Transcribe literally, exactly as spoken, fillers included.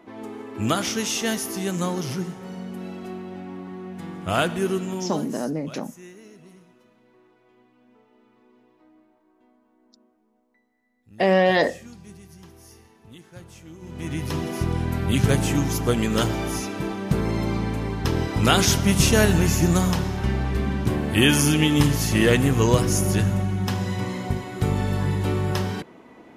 送的那种。呃，